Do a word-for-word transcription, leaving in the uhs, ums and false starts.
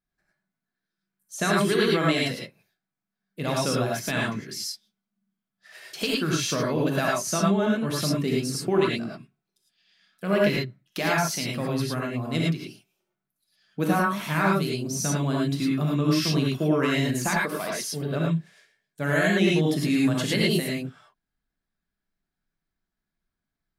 Sounds really romantic. It also lacks boundaries. Takers struggle without someone or something supporting them. They're like a gas tank always running on empty. Without having someone to emotionally pour in and sacrifice for them, they're unable to do much of anything